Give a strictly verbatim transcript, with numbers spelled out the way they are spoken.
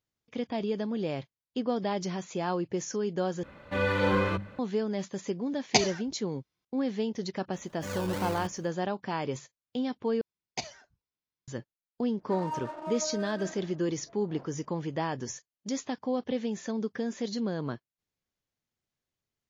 Secretaria da Mulher, Igualdade Racial e Pessoa Idosa promoveu nesta segunda-feira vinte e um, um evento de capacitação no Palácio das Araucárias, em apoio à O encontro, destinado a servidores públicos e convidados, destacou a prevenção do câncer de mama,